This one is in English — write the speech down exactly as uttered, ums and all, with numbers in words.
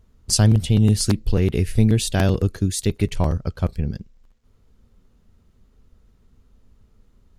Simultaneously played a fingerstyle acoustic guitar accompaniment.